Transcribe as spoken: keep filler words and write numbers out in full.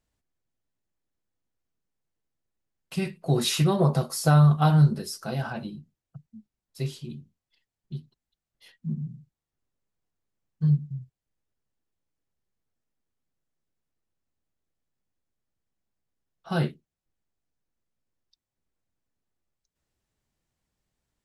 結構島もたくさんあるんですか、やはり。ぜひ。いうん、うん、はい。